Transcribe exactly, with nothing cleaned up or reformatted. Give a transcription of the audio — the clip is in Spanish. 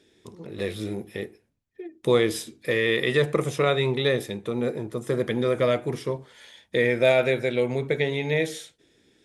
Les, eh, pues eh, ella es profesora de inglés, entonces, entonces dependiendo de cada curso, eh, da desde los muy pequeñines